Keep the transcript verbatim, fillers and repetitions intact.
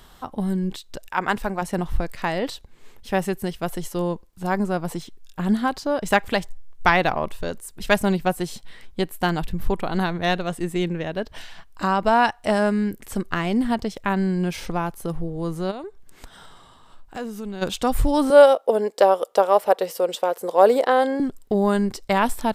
Und am Anfang war es ja noch voll kalt. Ich weiß jetzt nicht, was ich so sagen soll, was ich anhatte. Ich sag vielleicht beide Outfits. Ich weiß noch nicht, was ich jetzt dann auf dem Foto anhaben werde, was ihr sehen werdet. Aber ähm, zum einen hatte ich an eine schwarze Hose, also so eine Stoffhose, und da, darauf hatte ich so einen schwarzen Rolli an. Und erst hatte